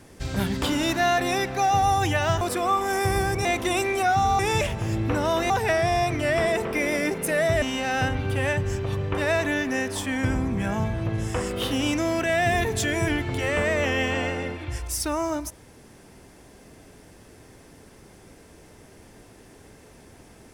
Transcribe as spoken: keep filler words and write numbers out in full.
널 기다릴 거야 조용히 긴 여인 너의 여행의 끝에 함께 어깨를 내주며 이 노래를 줄게. So I'm